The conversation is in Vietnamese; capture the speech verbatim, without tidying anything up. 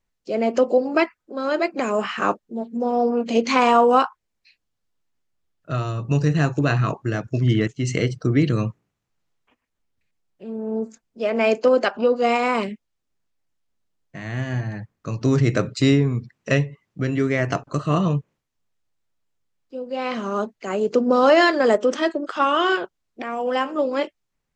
Giờ này tôi cũng bắt mới bắt đầu học một môn thể thao á. Ờ, Môn thể thao của bà học là môn gì vậy? Chia sẻ cho tôi biết được không? Ừm, Dạo này tôi tập yoga. À, còn tôi thì tập gym. Ê, bên yoga tập có khó không? Yoga họ tại vì tôi mới á nên là tôi thấy cũng khó, đau lắm luôn ấy.